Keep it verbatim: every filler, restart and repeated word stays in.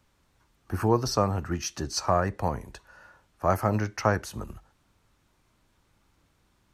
Before the sun had reached its high point, five hundred tribesmen